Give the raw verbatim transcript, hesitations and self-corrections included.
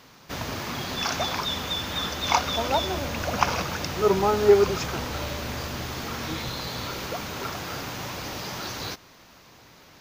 Нормальная водичка.